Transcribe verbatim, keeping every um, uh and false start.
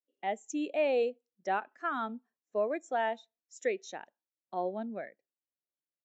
sta dot com forward slash straight shot, all one word.